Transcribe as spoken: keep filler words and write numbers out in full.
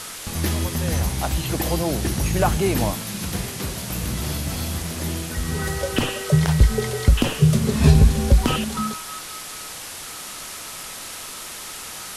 Affiche le chrono, je suis largué moi.